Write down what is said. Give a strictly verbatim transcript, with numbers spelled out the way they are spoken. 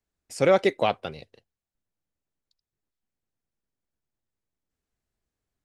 それは結構あったね。